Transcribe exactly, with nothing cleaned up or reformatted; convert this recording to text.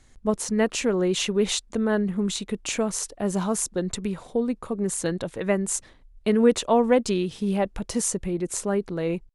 But naturally she wished the man whom she could trust as a husband to be wholly cognizant of events in which already he had participated slightly.